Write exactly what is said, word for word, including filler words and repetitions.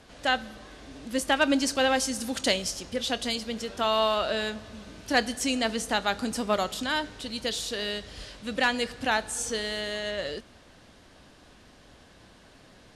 Ta wystawa będzie składała się z dwóch części. Pierwsza część będzie to y, tradycyjna wystawa końcoworoczna, czyli też y, wybranych prac y,